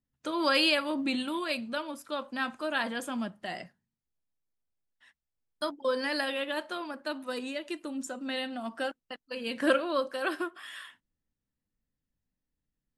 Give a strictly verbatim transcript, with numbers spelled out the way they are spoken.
तो वही है, वो बिल्लू एकदम उसको अपने आप को राजा समझता है। तो बोलने लगेगा तो मतलब वही है कि तुम सब मेरे नौकर, मेरे को ये करो वो करो।